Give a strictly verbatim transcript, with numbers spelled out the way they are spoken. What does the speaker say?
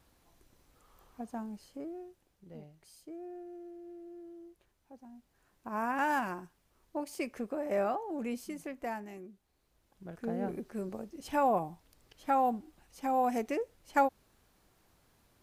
화장실, 네. 욕실, 화장. 아, 혹시 그거예요? 우리 씻을 때 하는 뭘까요? 그, 그 뭐지? 샤워, 샤워, 샤워 헤드? 샤워.